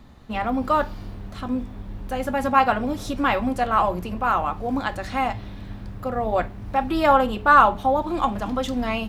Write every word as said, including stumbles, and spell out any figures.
เนี่ยแล้วมึงก็ทำใจสบายๆก่อนแล้วมึงก็คิดใหม่ว่ามึงจะลาออกจริงเปล่าอ่ะกูว่ามึงอาจจะแค่โกรธแป๊บเดียวอะไรอย่างงี้เปล่าเพราะว่าเพิ่งออกมาจากห้องประชุมไง